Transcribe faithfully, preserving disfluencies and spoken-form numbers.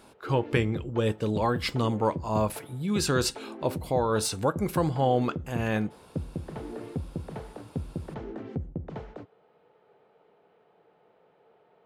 Coping with the large number of users, of course, working from home and